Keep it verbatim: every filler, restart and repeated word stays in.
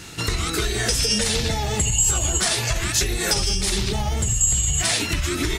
Hey, did you hear?